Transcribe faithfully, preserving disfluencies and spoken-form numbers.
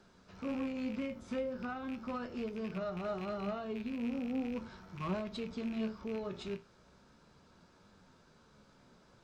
Вийде циганко із гаю, бачить не хочу.